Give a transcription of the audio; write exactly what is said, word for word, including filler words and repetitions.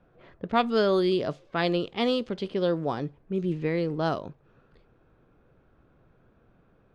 The probability of finding any particular one may be very low.